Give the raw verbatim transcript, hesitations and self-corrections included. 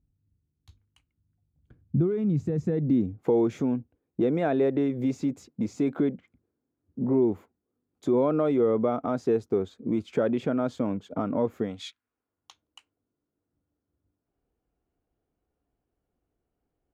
During his Sese Day for Osun, Yemi Alade visits the sacred grove to honor Yoruba ancestors with traditional songs and offerings.